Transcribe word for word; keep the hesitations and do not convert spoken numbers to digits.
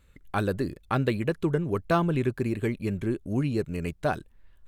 அல்லது அந்த இடத்துடன் ஒட்டாமல் இருக்கிறீர்கள் என்று ஊழியர் நினைத்தால்.